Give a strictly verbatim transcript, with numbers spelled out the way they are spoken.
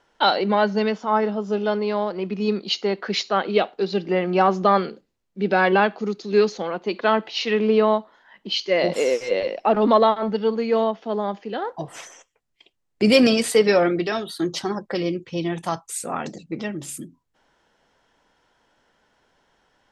A malzemesi ayrı hazırlanıyor. Ne bileyim işte kıştan, ya, özür dilerim, yazdan biberler kurutuluyor, sonra tekrar pişiriliyor. İşte Of, e, aromalandırılıyor falan filan. of. Bir de neyi seviyorum biliyor musun? Çanakkale'nin peynir tatlısı vardır, bilir misin?